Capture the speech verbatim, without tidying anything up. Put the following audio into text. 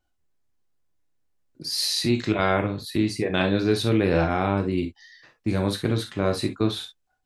Sí, claro, sí, Cien años de soledad y digamos que los clásicos.